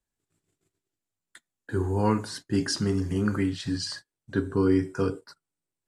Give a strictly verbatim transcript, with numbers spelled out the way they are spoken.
The world speaks many languages, the boy thought.